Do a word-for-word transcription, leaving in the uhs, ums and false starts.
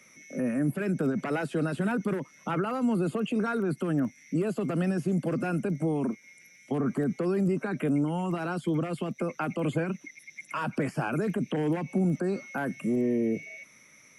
eh, enfrente de Palacio Nacional. Pero hablábamos de Xóchitl Gálvez, Toño, y esto también es importante por, porque todo indica que no dará su brazo a, to- a torcer, a pesar de que todo apunte a que